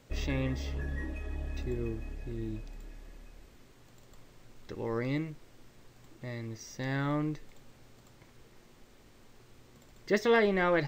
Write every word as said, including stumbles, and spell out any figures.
change to the DeLorean and the sound. Just to let you know, it